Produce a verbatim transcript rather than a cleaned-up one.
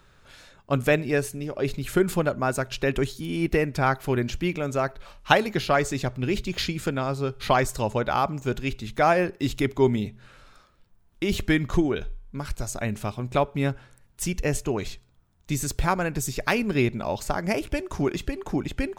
Und wenn ihr es nicht, euch nicht fünfhundert Mal sagt, stellt euch jeden Tag vor den Spiegel und sagt, heilige Scheiße, ich habe eine richtig schiefe Nase, scheiß drauf, heute Abend wird richtig geil, ich gebe Gummi. Ich bin cool. Macht das einfach und glaubt mir, zieht es durch. Dieses permanente sich einreden auch, sagen, hey, ich bin cool, ich bin cool, ich bin